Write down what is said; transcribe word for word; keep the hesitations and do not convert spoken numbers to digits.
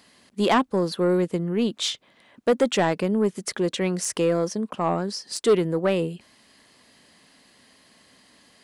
The apples were within reach, but the dragon, with its glittering scales and claws, stood in the way.